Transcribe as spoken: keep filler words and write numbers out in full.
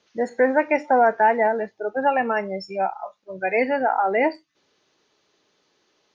Després d'aquesta batalla, les tropes alemanyes i austrohongareses a l'est